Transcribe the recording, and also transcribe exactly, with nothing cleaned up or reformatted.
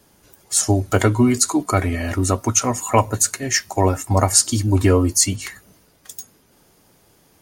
Svou pedagogickou kariéru započal v chlapecké škole v Moravských Budějovicích.